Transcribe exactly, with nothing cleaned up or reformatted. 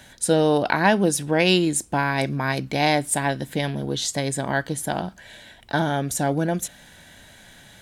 So I was raised by my dad's side of the family, which stays in Arkansas. Um, so I went up to